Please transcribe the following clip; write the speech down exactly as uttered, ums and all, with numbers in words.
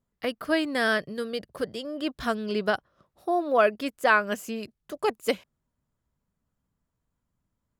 ꯑꯩꯈꯣꯏꯅ ꯅꯨꯃꯤꯠ ꯈꯨꯗꯤꯡꯒꯤ ꯐꯪꯂꯤꯕ ꯍꯣꯝꯋꯔꯛꯀꯤ ꯆꯥꯡ ꯑꯁꯤ ꯇꯨꯀꯠꯆꯩ꯫